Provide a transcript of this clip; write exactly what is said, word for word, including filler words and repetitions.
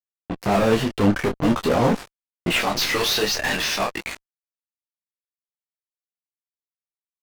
zahlreiche dunkle Punkte auf. Die Schwanzflosse ist einfarbig.